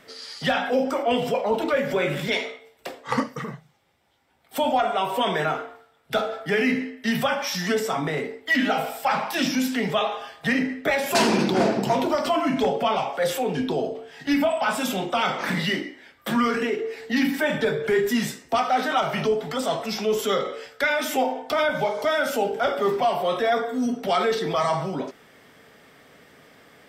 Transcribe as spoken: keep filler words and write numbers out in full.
Il y a aucun, on voit, en tout cas, il ne voit rien. Il faut voir l'enfant maintenant. Il va tuer sa mère. Il la fatigue jusqu'à il va. Personne ne dort. En tout cas, quand lui ne dort pas, la personne ne dort. Il va passer son temps à crier, pleurer. Il fait des bêtises. Partagez la vidéo pour que ça touche nos soeurs. Quand elles sont, quand elles voient, quand elles sont, elles ne peuvent pas enfanter un coup pour aller chez Marabout là.